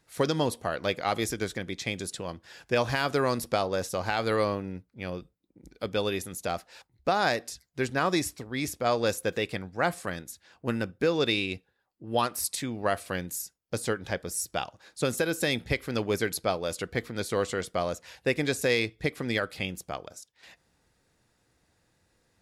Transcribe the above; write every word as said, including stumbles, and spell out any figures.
for the most part. Like, obviously there's going to be changes to them. They'll have their own spell list. They'll have their own, you know, abilities and stuff. But there's now these three spell lists that they can reference when an ability wants to reference a certain type of spell. So instead of saying pick from the wizard spell list or pick from the sorcerer spell list, they can just say pick from the arcane spell list.